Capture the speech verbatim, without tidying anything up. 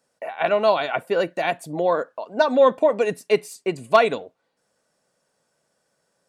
I don't know. I, I feel like that's more, not more important, but it's it's it's vital.